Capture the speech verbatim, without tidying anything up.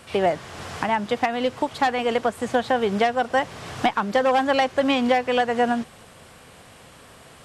Active आहेत आणि आमची फॅमिली खूप छान आहे, गेले पस्तीस वर्ष एन्जॉय करतोय. म्हणजे आमच्या दोघांचं लाईफ तर मी एन्जॉय केलं त्याच्यानंतर